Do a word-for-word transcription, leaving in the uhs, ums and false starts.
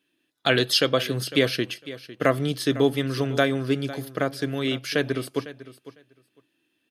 Ale trzeba się spieszyć. Prawnicy bowiem żądają wyników pracy mojej przed rozpoczęciem.